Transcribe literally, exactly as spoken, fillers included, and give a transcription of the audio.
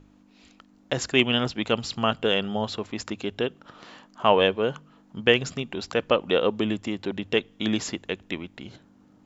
As criminals become smarter and more sophisticated, however, banks need to step up their ability to detect illicit activity.